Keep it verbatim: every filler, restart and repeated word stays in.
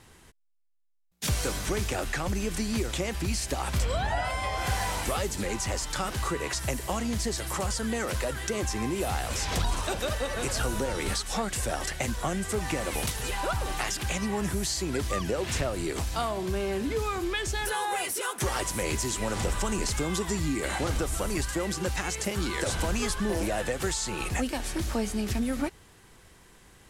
The breakout comedy of the year can't be stopped. Bridesmaids has top critics and audiences across America dancing in the aisles. It's hilarious, heartfelt, and unforgettable. Ask anyone who's seen it and they'll tell you. Oh man, you are missing out. Bridesmaids is one of the funniest films of the year. One of the funniest films in the past ten years. The funniest movie I've ever seen. We got food poisoning from your...